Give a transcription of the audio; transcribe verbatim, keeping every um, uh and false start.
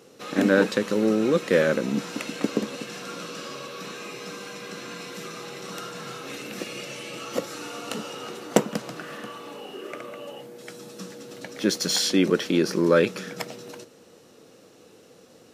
and uh, take a look at him. Just to see what he is like.